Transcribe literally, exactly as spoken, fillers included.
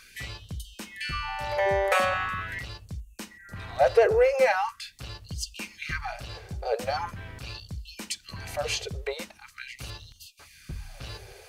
Let that ring out. Once again, we have a, a note on the first beat of measure falls.